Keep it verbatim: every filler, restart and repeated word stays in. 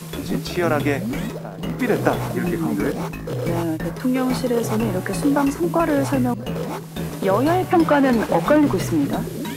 이제 치열하게 특별했다 이렇게 강조해. 네, 대통령실에서는 이렇게 순방 성과를 설명. 여야의 평가는 엇갈리고 있습니다.